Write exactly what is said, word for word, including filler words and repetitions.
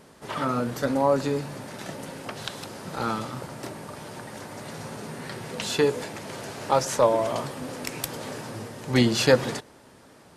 uh, technology, uh, chip, also uh, V chip.